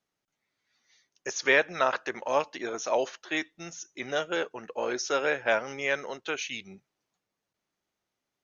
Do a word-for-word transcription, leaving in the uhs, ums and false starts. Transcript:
Es werden nach dem Ort ihres Auftretens innere und äußere Hernien unterschieden.